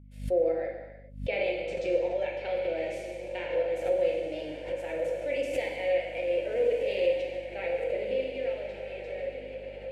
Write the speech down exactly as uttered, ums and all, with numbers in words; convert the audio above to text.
for getting to do all that calculus that was awaiting me, because I was pretty set at a early age that I was going to be a meteorology major.